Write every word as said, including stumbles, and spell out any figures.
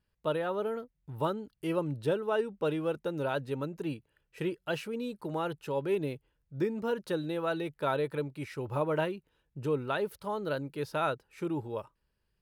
पर्यावरण, वन एवं जलवायु परिवर्तन राज्य मंत्री श्री अश्विनी कुमार चौबे ने दिन भर चलने वाले कार्यक्रम की शोभा बढ़ाई, जो लाइफ़थॉन रन के साथ शुरू हुआ।